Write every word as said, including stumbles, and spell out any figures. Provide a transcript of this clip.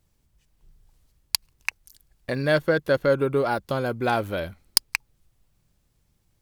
Ene ƒe teƒeɖoɖo atɔ̃ le blaeve.